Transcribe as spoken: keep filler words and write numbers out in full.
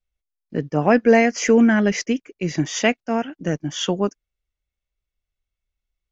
De deiblêdsjoernalistyk is in sektor dêr't in soad